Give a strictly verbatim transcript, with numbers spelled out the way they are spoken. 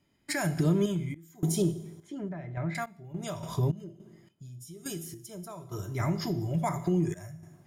站得名于附近近代梁山伯庙和墓以及为此建造的梁祝文化公园。